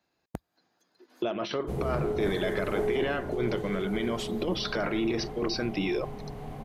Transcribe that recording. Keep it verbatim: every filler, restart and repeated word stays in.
La mayor parte de la carretera cuenta con al menos dos carriles por sentido.